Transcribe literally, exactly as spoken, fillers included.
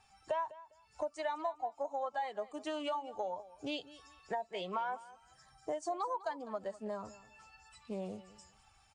が、こちらも国宝だいろくじゅうよんごうになっています。で、その他にもですね、えー、